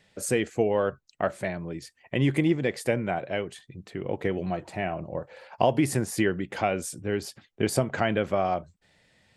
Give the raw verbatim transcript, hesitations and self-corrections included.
say for our families. And you can even extend that out into, okay, well, my town, or I'll be sincere because there's there's some kind of uh